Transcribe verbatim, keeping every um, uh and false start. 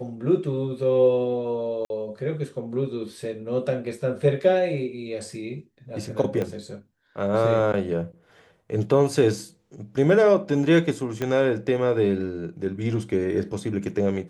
con Bluetooth o creo que es con Bluetooth, se notan que están cerca y, y así Y se hacen el copian. proceso. Sí, Ah, ya. Entonces, primero tendría que solucionar el tema del, del virus que es posible que tenga mi